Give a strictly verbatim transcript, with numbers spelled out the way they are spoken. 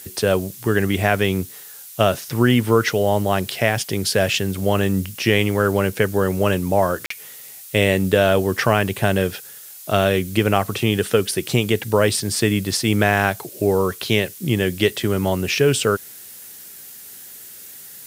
It, uh, we're going to be having uh, three virtual online casting sessions, one in January, one in February, and one in March. And uh, we're trying to kind of uh, give an opportunity to folks that can't get to Bryson City to see Mac or can't, you know, get to him on the show circuit.